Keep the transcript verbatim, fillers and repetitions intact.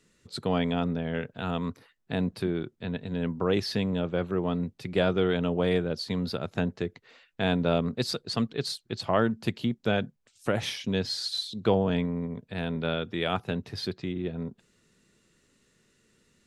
what's going on there, um, and to an, an embracing of everyone together in a way that seems authentic. And um, it's some it's it's hard to keep that freshness going and uh, the authenticity and